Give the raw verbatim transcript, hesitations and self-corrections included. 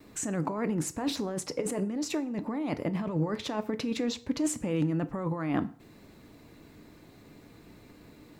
Center gardening specialist is administering the grant and held a workshop for teachers participating in the program.